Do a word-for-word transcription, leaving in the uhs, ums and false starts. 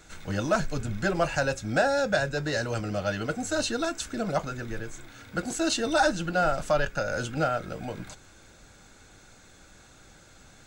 ويلا بالمرحلات ما بعد بيع الوهم المغاربه. ما تنساش يلا تفكينا من العقده ديال كاريز، ما تنساش يلا جبنا فريق، جبنا